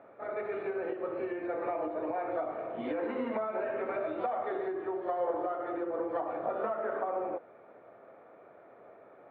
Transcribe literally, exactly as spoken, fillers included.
के लिए नहीं बल्कि एक अपना मुसलमान का यही ईमान है कि मैं अल्लाह के लिए जीऊंगा और अल्लाह के लिए मरूंगा, अल्लाह के कानून